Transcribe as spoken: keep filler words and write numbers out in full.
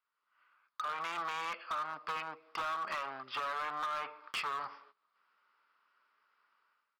Connie Mae, Ang Peng Tiam, and Jeremiah Chu.